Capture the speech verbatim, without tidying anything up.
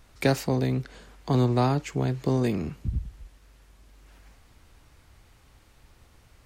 scaffolding on a large white building.